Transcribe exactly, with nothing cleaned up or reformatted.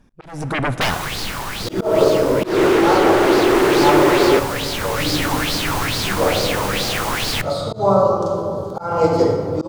What is the good of that? Semua aneh